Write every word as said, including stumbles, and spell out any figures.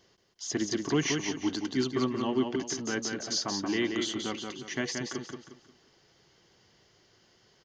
Среди прочего, будет избран новый председатель Ассамблеи государств-участников